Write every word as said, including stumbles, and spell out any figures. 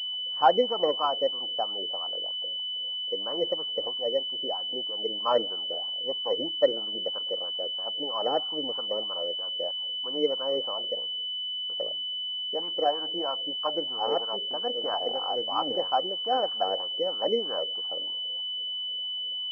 शादी का मौका आता है तो उनके सामने ये सवाल हो जाते हैं। तो मैं ये समझता हूँ कि अगर किसी आदमी के अंदर ईमान बन गया है, वो तौहीद पर जिंदगी बसर करना चाहता है, अपनी औलाद को भी मुसलमान बनाना चाहता है, मुझे ये बताया ये सवाल करें सवाल यानी प्रायोरिटी आपकी कदर जो है, आपकी कदर क्या है, आपके हाल में क्या रखना है, क्या वैल्यू है आपके सामने।